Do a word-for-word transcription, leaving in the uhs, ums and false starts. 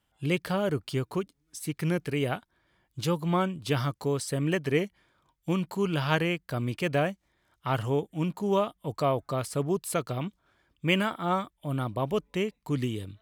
ᱞᱮᱠᱷᱟ ᱨᱩᱠᱷᱭᱟᱹ ᱠᱩᱡ ᱥᱤᱠᱱᱟᱹᱛ ᱨᱮᱭᱟᱜ ᱡᱳᱜᱢᱟᱱ ᱡᱟᱦᱟᱸᱠᱚ ᱥᱮᱢᱞᱮᱫ ᱨᱮ ᱩᱱᱠᱩ ᱞᱟᱦᱟᱨᱮ ᱠᱟᱹᱢᱤ ᱠᱮᱫᱟᱭ, ᱟᱨᱦᱚᱸ ᱩᱱᱠᱩᱣᱟᱜ ᱚᱠᱟ ᱚᱠᱟ ᱥᱟᱹᱵᱩᱫ ᱥᱟᱠᱟᱢ ᱢᱮᱱᱟᱜᱼᱟ ᱚᱱᱟ ᱵᱟᱵᱚᱫ ᱛᱮ ᱠᱩᱞᱤᱭᱮᱢ ᱾